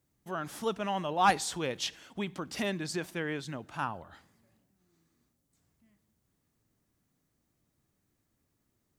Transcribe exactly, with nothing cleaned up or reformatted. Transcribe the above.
and flipping on the light switch, we pretend as if there is no power.